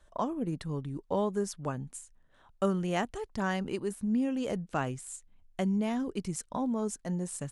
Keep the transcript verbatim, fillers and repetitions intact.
already told you all this once, only at that time it was merely advice, and now it is almost a necessity.